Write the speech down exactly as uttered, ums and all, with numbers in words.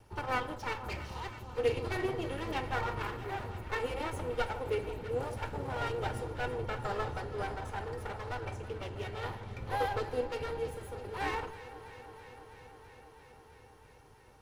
terlalu capek. Udah itu kan dia tidurnya nempel ke kasur. Akhirnya semenjak aku baby blues, aku mulai nggak suka minta tolong bantuan Mas Anu sama Mbak masukin bagiannya untuk bantuin pegang dia sebentar.